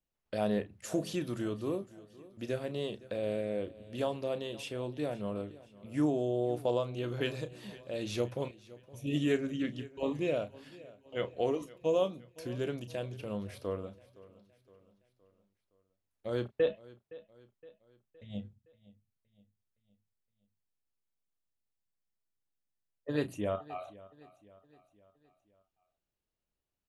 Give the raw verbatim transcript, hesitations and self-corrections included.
Yani çok iyi duruyordu. Bir de hani e, bir anda hani şey oldu yani orada yo falan diye böyle e, Japon diye girdi gibi gibi oldu ya. E, orası falan tüylerim diken diken olmuştu orada. Öyle bir de evet ya.